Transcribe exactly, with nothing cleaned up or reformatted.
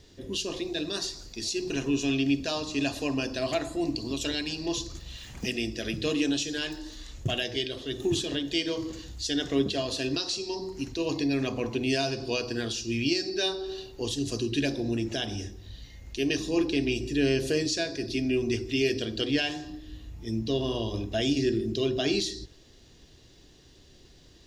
Recursos rindan más, que siempre los recursos son limitados y es la forma de trabajar juntos con dos organismos en el territorio nacional para que los recursos, reitero, sean aprovechados al máximo y todos tengan una oportunidad de poder tener su vivienda o su infraestructura comunitaria. Qué mejor que el Ministerio de Defensa, que tiene un despliegue territorial en todo el país, en todo el país